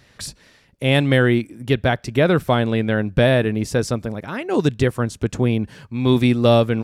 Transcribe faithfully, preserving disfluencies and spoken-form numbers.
and Mary get back together finally, and they're in bed, and he says something like, I know the difference between movie love and